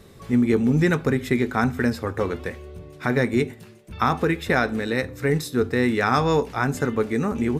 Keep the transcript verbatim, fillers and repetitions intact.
ನಿಮಗೆ ಮುಂದಿನ ಪರೀಕ್ಷೆಗೆ ಕಾನ್ಫಿಡೆನ್ಸ್ ಹೊರಟೋಗುತ್ತೆ. ಹಾಗಾಗಿ ಆ ಪರೀಕ್ಷೆ ಆದಮೇಲೆ ಫ್ರೆಂಡ್ಸ್ ಜೊತೆ ಯಾವ ಆನ್ಸರ್ ಬಗ್ಗೆನೂ ನೀವು